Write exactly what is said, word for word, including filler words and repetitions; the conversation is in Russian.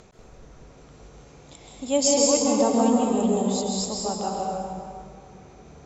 я сегодня домой не вернусь. Слобода.